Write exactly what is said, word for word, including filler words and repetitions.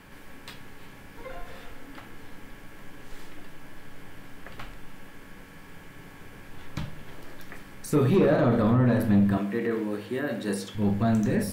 So here our download has been completed over here. Just open this